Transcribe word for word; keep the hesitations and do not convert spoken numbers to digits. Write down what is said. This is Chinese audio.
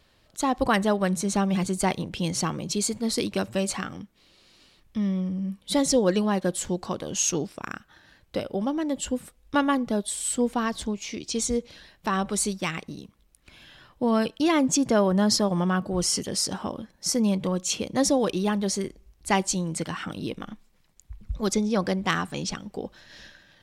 在不管在文字上面还是在影片上面，其实那是一个非常嗯，算是我另外一个出口的抒发。对，我慢慢的出慢慢的抒发出去，其实反而不是压抑。我依然记得我那时候我妈妈过世的时候，四年多前，那时候我一样就是在经营这个行业嘛。我曾经有跟大家分享过，